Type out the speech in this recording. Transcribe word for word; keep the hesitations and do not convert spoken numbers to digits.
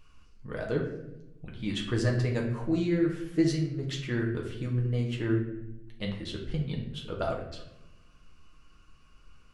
Rather, when he is presenting a queer, fizzing mixture of human nature and his opinions about it.